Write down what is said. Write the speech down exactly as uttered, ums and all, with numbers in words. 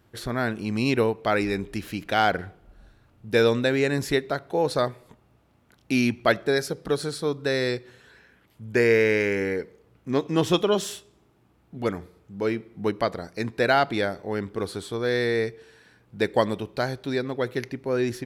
personal y miro para identificar de dónde vienen ciertas cosas, y parte de esos procesos de... de no, nosotros, bueno, voy, voy para atrás. En terapia o en proceso de, de cuando tú estás estudiando cualquier tipo de disciplina,